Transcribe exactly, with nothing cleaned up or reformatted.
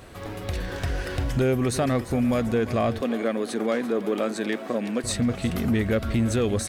د بلوچستان حکومت د اطلاعات او نگران وزیر وايي د بولان ضلع په مچ سیمه کې میګا پنځه